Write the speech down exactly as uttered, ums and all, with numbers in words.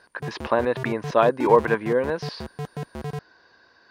Could this planet be inside the orbit of Uranus?